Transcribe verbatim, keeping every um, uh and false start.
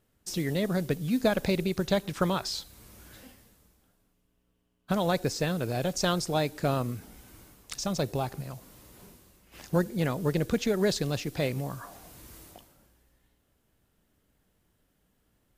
to your neighborhood, but you got to pay to be protected from us. I don't like the sound of that. That sounds like um, it sounds like blackmail. We're, you know, we're going to put you at risk unless you pay more.